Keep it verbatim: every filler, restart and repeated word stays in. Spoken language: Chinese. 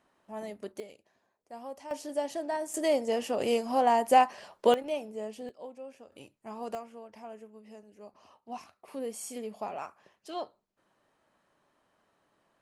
欢的一部电影。然后它是在圣丹斯电影节首映，后来在柏林电影节是欧洲首映。然后当时我看了这部片子之后，哇，哭得稀里哗啦，就